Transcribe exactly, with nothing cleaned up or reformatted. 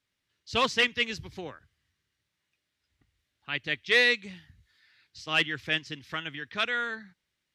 So same thing as before. High-tech jig. Slide your fence in front of your cutter.